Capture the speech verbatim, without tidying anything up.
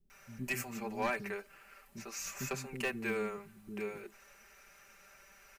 défenseur droit avec euh, soixante-quatre de, de,